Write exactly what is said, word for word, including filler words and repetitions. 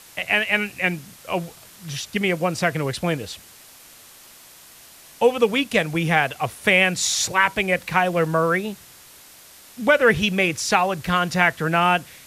and and and uh, just give me a one second to explain this. Over the weekend, we had a fan slapping at Kyler Murray. Whether he made solid contact or not,